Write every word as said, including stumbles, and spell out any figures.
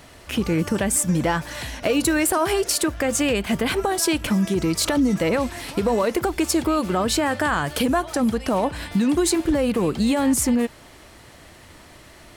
귀를 돌았습니다. A조에서 H조까지 다들 한 번씩 경기를 치렀는데요. 이번 월드컵 개최국 러시아가 개막전부터 눈부신 플레이로 이 연승을